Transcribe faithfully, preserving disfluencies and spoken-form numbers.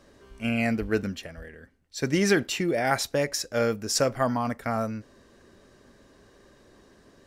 and the rhythm generator. So these are two aspects of the subharmonicon